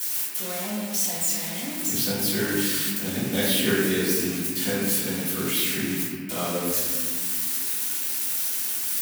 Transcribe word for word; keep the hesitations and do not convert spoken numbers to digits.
When new sensor in it. New sensors. I think next year is the tenth anniversary of